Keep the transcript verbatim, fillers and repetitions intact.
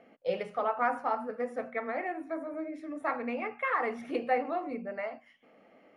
Eles colocam as fotos da pessoa, porque a maioria das pessoas a gente não sabe nem a cara de quem tá envolvido, né?